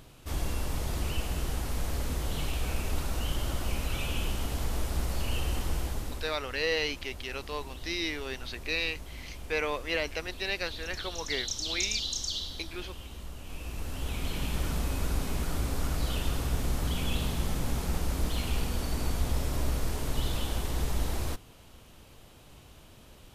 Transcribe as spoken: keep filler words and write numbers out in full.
Te valoré y que quiero todo contigo y no sé qué. Pero mira, él también tiene canciones como que muy, incluso